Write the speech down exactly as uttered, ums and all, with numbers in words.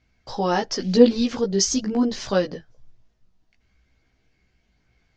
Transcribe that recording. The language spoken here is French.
Croate, deux livres de Sigmund Freud.